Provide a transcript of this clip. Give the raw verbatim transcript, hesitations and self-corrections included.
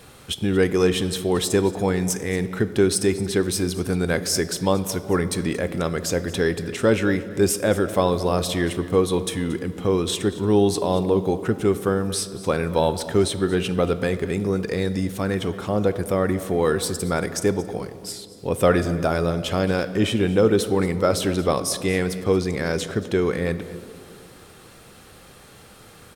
There's new regulations for stablecoins and crypto staking services within the next six months, according to the Economic Secretary to the Treasury. This effort follows last year's proposal to impose strict rules on local crypto firms. The plan involves co-supervision by the Bank of England and the Financial Conduct Authority for systematic stablecoins. Well, authorities in Dalian, China, issued a notice warning investors about scams posing as crypto and